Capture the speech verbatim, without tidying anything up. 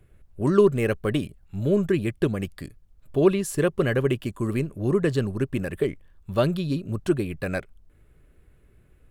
உள்ளூர் நேரப்படி மூன்று எட்டு மணிக்கு போலீஸ் சிறப்பு நடவடிக்கைக் குழுவின் ஒரு டஜன் உறுப்பினர்கள் வங்கியை முற்றுகையிட்டனர்.